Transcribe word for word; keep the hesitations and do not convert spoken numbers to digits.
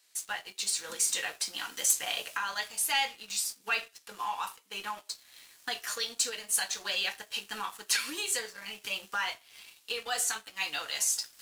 but it just really stood out to me on this bag. Uh, like I said, you just wipe them off. They don't like cling to it in such a way you have to pick them off with tweezers or anything, but it was something I noticed.